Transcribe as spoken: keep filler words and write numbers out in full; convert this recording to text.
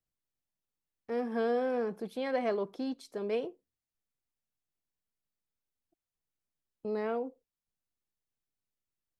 Aham, tu tinha da Hello Kitty também? Não.